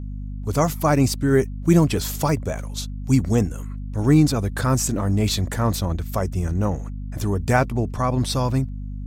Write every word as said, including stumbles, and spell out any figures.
With our fighting spirit, we don't just fight battles, we win them. Marines are the constant our nation counts on to fight the unknown. And through adaptable problem solving,